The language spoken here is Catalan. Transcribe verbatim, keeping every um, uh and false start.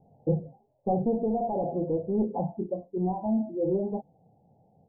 Tal fet era para protegir els qui qüestionaven i havien de